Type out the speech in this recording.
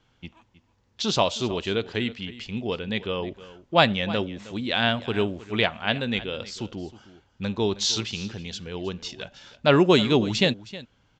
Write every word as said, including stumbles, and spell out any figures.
你至少是我觉得可以比苹果的那个万年的五伏一安或者五伏两安的那个速度能够持平，肯定是没有问题的。那如果一个无线